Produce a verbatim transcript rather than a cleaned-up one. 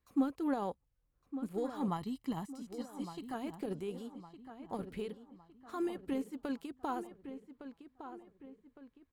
مت اڑاؤ، وہ ہماری کلاس ٹیچر سے شکایت کر دے گی اور پھر ہمیں پرنسپل کے پاس